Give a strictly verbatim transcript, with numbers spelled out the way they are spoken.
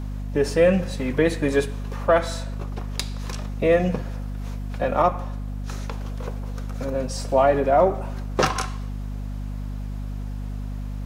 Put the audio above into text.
this in. So you basically just press in and up and then slide it out.